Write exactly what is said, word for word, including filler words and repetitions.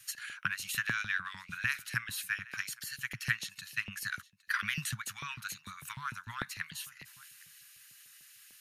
And as you said earlier on, the left hemisphere pays specific attention to things that have come into its world, as it were, via the right hemisphere.